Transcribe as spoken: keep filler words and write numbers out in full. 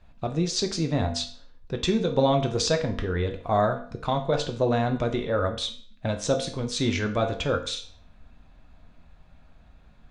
Of these six events, the two that belong to the second period are the conquest of the land by the Arabs and its subsequent seizure by the Turks.